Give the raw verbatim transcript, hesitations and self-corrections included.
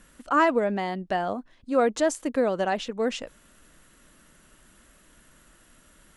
If I were a man, Belle, you are just the girl that I should worship.